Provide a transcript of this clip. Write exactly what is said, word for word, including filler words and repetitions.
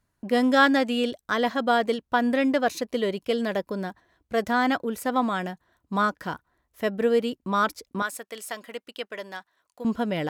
ഗംഗാനദിയിൽ അലഹബാദിൽ പന്ത്രണ്ട് വർഷത്തിലൊരിക്കൽ നടക്കുന്ന പ്രധാന ഉത്സവമാണ് മാഘ (ഫെബ്രുവരി മാർച്ച്) മാസത്തിൽ സംഘടിപ്പിക്കപ്പെടുന്ന കുംഭമേള.